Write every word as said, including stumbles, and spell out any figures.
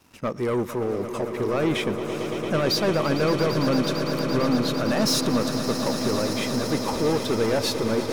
throughout the overall population. And I say that I know government runs an estimate of the population. Every quarter they estimate